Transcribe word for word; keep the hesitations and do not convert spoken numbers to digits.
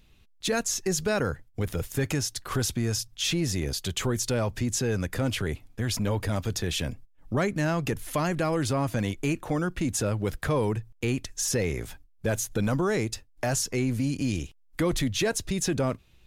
Jets is better. With the thickest, crispiest, cheesiest Detroit-style pizza in the country, there's no competition. Right now, get five dollars off any eight-corner pizza with code eight save. That's the number eight, S A V E. Go to jets pizza dot com.